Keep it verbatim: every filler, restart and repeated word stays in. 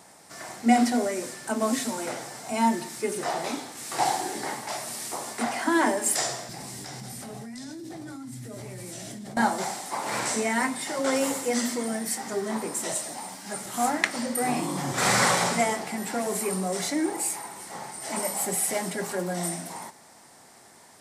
mentally, emotionally, and physically, because around the nostril area in the mouth, we actually influence the limbic system, the part of the brain that controls the emotions, and it's the center for learning.